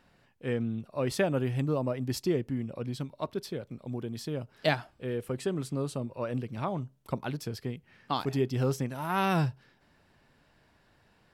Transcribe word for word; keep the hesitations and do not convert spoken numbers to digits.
Øhm, og især når det handlede om at investere i byen, og ligesom opdatere den og modernisere. Ja. Øh, for eksempel sådan noget som at anlægge en havn, kom aldrig til at ske. Nej. Fordi at de havde sådan en, ah...